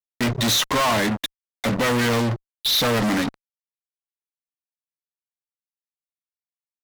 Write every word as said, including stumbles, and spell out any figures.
it described a burial ceremony.